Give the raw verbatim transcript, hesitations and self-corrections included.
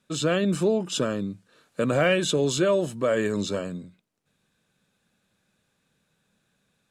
zijn volk zijn en hij zal zelf bij hen zijn.